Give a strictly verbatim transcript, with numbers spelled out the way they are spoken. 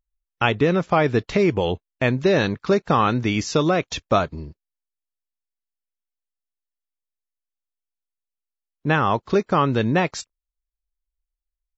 Identify the table and then click on the Select button. Now click on the Next